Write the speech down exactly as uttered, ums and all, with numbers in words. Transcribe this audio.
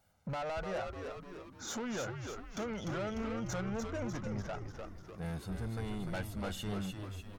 말라리아, 수열 등 이런 전염병들입니다. 네, 선생님이 말씀하신